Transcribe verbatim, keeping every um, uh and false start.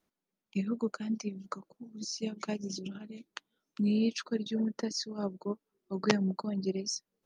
Ibi bihugu kandi bivuga ko u Burusiya bwagize uruhare mu iyicwa ry'umutasi wabwo waguye mu Bwongereza